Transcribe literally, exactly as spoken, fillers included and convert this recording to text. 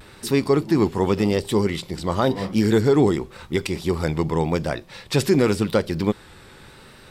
Свої корективи проведення цьогорічних змагань – ігри героїв, в яких Євген виборов медаль. Частина результатів демонстрації